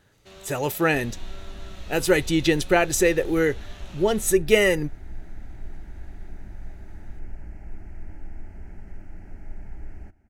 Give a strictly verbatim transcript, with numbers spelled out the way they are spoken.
Tell a friend. That's right, D-Gen's proud to say that we're once again